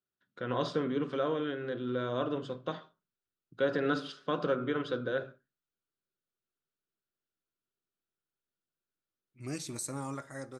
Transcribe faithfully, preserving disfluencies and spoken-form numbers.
كانوا اصلا بيقولوا في الاول ان الارض مسطحه، وكانت الناس فتره كبيره مصدقاها. ماشي، بس انا هقول لك حاجه